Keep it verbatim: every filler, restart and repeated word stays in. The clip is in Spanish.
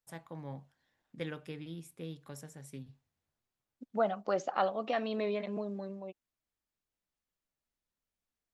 como de lo que viste y cosas así. Bueno, pues algo que a mí me viene muy, muy, muy